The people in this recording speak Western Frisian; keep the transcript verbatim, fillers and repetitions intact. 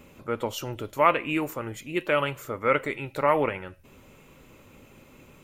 Wurdt al sûnt de twadde iuw fan ús iertelling ferwurke yn trouringen.